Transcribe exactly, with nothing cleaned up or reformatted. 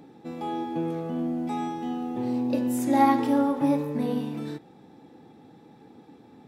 It's like you're with me.